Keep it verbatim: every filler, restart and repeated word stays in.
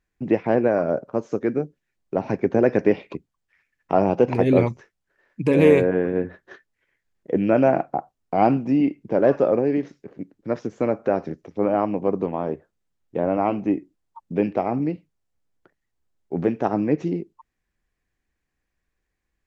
دي حالة خاصة كده، لو حكيتها لك هتحكي، ده ايه هتضحك اللي قصدي. ده ليه؟ آه ان انا عندي ثلاثة قرايبي في في نفس السنة بتاعتي في الثانوية عامة برضه معايا. يعني انا عندي بنت عمي وبنت عمتي